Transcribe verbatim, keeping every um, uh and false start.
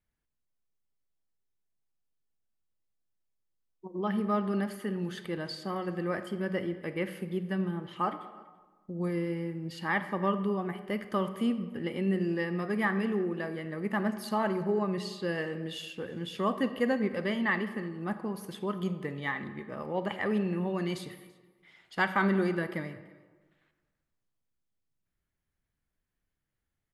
والله برضو نفس المشكلة، الشعر دلوقتي بدأ يبقى جاف جدا من الحر، ومش عارفة برضو هو محتاج ترطيب، لأن ال- لما باجي أعمله، لو يعني لو جيت عملت شعري وهو مش مش مش رطب كده، بيبقى باين عليه في المكوى والسشوار جدا، يعني بيبقى واضح قوي إن هو ناشف. مش عارفة أعمل له إيه ده كمان.